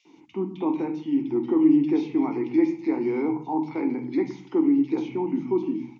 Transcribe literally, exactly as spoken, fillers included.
Toute tentative de communication avec l'extérieur entraîne l'excommunication du fautif.